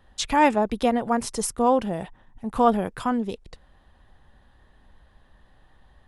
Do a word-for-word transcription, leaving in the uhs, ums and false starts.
Shkova began at once to scold her and call her a convict.